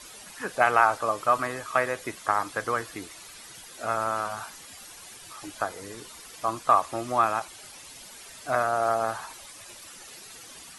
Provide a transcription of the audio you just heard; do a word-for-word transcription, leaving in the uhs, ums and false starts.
ดาราเราก็ไม่ค่อยได้ติดตามจะด้วยสิเอ่อสงสัยต้องตอบมั่วๆละเอ่อ